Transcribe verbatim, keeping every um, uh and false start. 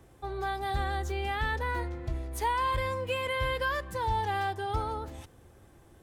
망하지 않아 다른 길을 걷더라도